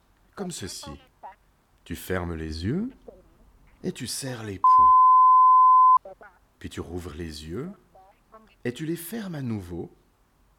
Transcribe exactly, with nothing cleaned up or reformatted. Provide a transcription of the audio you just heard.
Comme ceci. Tu fermes les yeux et tu serres les poings. Puis tu rouvres les yeux et tu les fermes à nouveau